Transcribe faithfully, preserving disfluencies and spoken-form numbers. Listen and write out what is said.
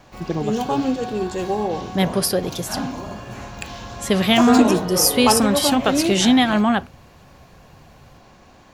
인후가 문제도 문제고. Mais pose-toi des questions. C'est vraiment de, de suivre son intuition parce que généralement la